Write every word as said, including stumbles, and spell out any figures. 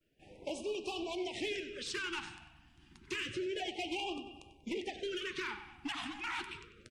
أصدوط والنخيل الشامخ تأتي إليك اليوم لتقول لك نحن معك.